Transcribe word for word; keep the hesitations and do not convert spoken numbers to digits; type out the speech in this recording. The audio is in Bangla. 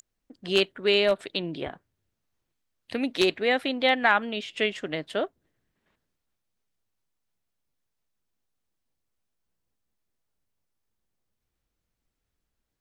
Gateway of India. তুমি গেটওয়ে অফ ইন্ডিয়ার নাম নিশ্চয়ই শুনেছো।